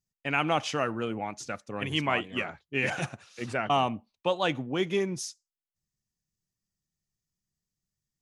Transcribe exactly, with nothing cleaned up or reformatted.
And I'm not sure I really want Steph throwing. And he might, yeah, yeah, yeah, exactly. Um, but like Wiggins,